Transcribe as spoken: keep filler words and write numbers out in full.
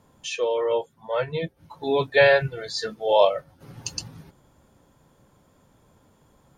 Shore of Manicouagan Reservoir.